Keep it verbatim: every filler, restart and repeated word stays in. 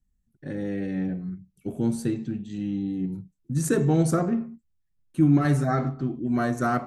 é, o conceito de, de ser bom, sabe? Que o mais apto, o mais apto